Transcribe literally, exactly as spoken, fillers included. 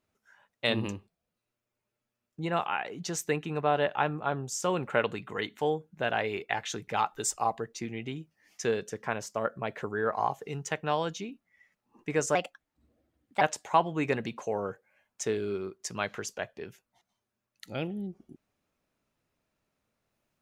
And mm-hmm. you know, I just thinking about it, I'm I'm so incredibly grateful that I actually got this opportunity to to kind of start my career off in technology, because like, like that- that's probably going to be core to to my perspective. I mean,